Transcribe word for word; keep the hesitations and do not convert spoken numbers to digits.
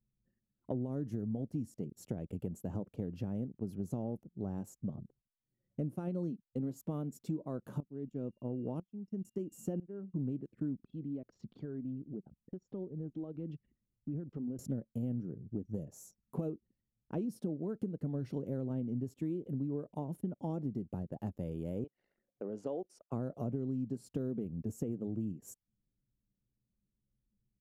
A larger multi-state strike against the healthcare giant was resolved last month. And finally, in response to our coverage of a Washington state senator who made it through P D X security with a pistol in his luggage, we heard from listener Andrew with this, quote, "I used to work in the commercial airline industry, and we were often audited by the F A A. The results are utterly disturbing, to say the least.